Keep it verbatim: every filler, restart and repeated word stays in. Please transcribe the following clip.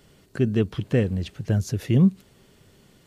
cât de puternici putem să fim,